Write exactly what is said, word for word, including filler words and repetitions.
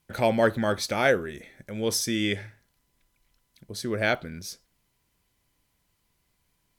call Marky Mark's Diary, and we'll see. We'll see what happens.